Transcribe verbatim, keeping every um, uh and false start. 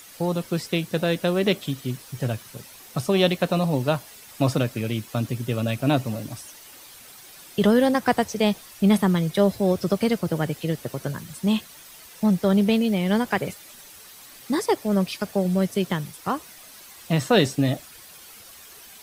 購読していただいた上で聞いていただくと。まあ、そういうやり方の方が、まあ、おそらくより一般的ではないかなと思います。いろいろな形で皆様に情報を届けることができるってことなんですね。本当に便利な世の中です。なぜこの企画を思いついたんですか？え、そうですね。